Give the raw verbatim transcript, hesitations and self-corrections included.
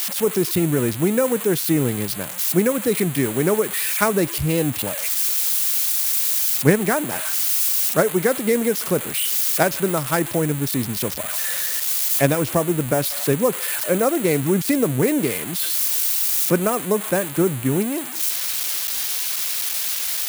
That's what this team really is. We know what their ceiling is now. We know what they can do. We know what how they can play. We haven't gotten that, right? We got the game against the Clippers. That's been the high point of the season so far. And that was probably the best they've looked. In other games, we've seen them win games, but not look that good doing it.